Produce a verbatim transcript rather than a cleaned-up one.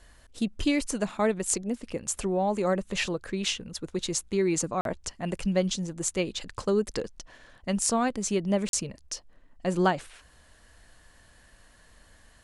He peers to the heart of its significance through all the artificial accretions with which his theories of art and the conventions of the stage had clothed it, and saw it as he had never seen it, as life.